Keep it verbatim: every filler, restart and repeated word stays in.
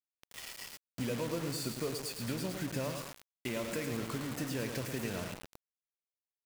Il abandonne ce poste deux ans plus tard et intègre le comité directeur fédéral.